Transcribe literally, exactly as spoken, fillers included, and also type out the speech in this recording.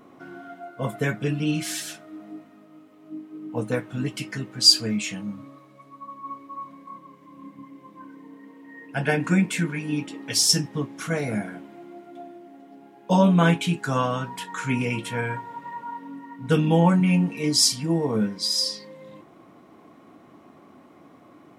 of their belief or their political persuasion. And I'm going to read a simple prayer. Almighty God, Creator, the morning is yours.